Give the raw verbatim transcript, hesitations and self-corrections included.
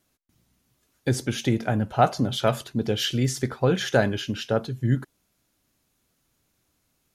Es besteht eine Partnerschaft mit der schleswig-holsteinischen Stadt Wyk.